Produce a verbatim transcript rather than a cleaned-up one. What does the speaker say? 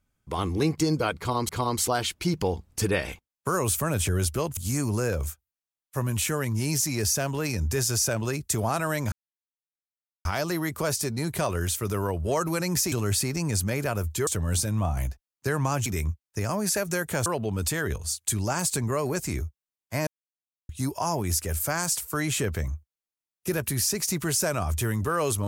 on linkedin.com slash people today. Burrow's furniture is built for you live. From ensuring easy assembly and disassembly to honoring highly requested new colors for their award-winning Sealer seating is made out of customers in mind. Their modular, they always have their customizable materials to last and grow with you. And you always get fast, free shipping. Get up to sixty percent off during Burrow's